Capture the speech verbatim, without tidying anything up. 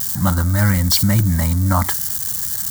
Mother Marian's maiden name not